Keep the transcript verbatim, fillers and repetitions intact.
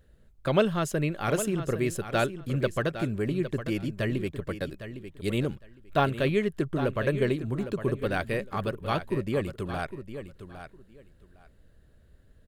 கமல்ஹாசனின் அரசியல் பிரவேசத்தால் இந்தப் படத்தின் வெளியீட்டுத் தேதி தள்ளி வைக்கப்பட்டது, எனினும் தான் கையெழுத்திட்டுள்ள படங்களை முடித்துக் கொடுப்பதாக அவர் வாக்குறுதி அளித்துள்ளார்.